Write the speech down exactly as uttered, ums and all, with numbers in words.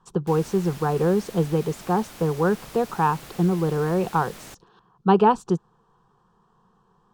the voices of writers as they discuss their work, their craft, and the literary arts. My guest is